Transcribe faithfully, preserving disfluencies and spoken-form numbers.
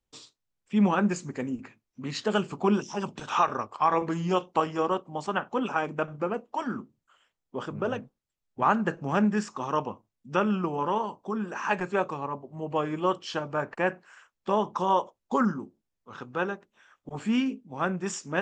في مهندس ميكانيكا بيشتغل في كل حاجه بتتحرك، عربيات، طيارات، مصانع، كل حاجه، دبابات، كله، واخد بالك. مم. وعندك مهندس كهرباء، ده اللي وراه كل حاجه فيها كهرباء، موبايلات، شبكات، طاقه، كله، واخد بالك. وفي مهندس